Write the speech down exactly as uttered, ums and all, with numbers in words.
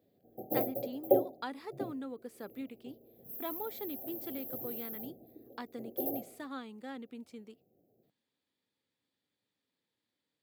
తన టీంలో అర్హత ఉన్న ఒక సభ్యుడికి ప్రమోషన్ ఇప్పించలేకపోయానని అతనికి నిస్సహాయంగా అనిపించింది.